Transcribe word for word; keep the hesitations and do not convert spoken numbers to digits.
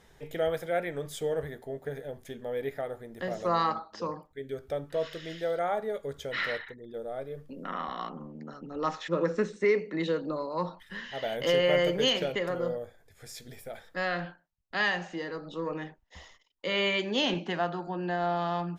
I chilometri orari non sono perché comunque è un film americano, quindi parlano in inglese. Esatto. Quindi ottantotto miglia orarie o centootto miglia orarie? No, non, non la faccio, questo è semplice, no. Vabbè, un Eh, niente, vado. cinquanta per cento di possibilità. Eh, eh, sì, hai ragione. E niente, vado con, eh,